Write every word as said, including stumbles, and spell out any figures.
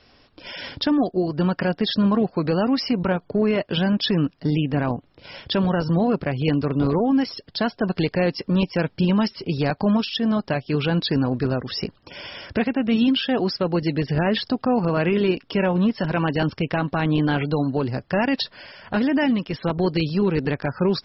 Чаму ў дэмакратычным руху Беларусі бракуе жанчын-лідараў? Чаму размовы пра гендерную роўнасць часта выклікаюць нецярпімасць як у мужчынаў, так і ў жанчынаў у Беларусі? Пра гэта ды іншае ў «Свабодзе без гальштукаў» гаварылі кіраўніца грамадзянскай кампаніі «Наш дом» Вольга Карыч, аглядальнікі «Свабоды» Юрый Дракахруст